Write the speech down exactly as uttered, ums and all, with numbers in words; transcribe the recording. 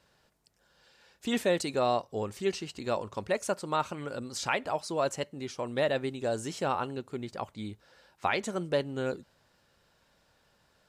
vielfältiger und vielschichtiger und komplexer zu machen. Ähm, es scheint auch so, als hätten die schon mehr oder weniger sicher angekündigt, auch die weiteren Bände